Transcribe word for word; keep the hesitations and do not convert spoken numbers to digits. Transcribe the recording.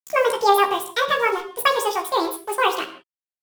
Moments of Pierre's outburst, Erica Pavlovna, despite her social experience, was horror-struck.